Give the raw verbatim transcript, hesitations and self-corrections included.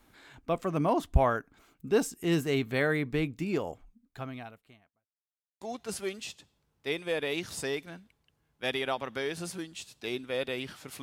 But for the most part, this is a very big deal coming out of camp. Gutes wünscht, den werde ich segnen. Wer ihr aber Böses wünscht, den werde ich verfluchen.